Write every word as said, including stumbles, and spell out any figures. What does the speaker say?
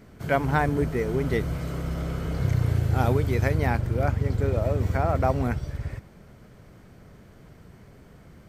một trăm hai mươi triệu quý anh chị. À, quý anh chị thấy nhà cửa dân cư ở khá là đông à.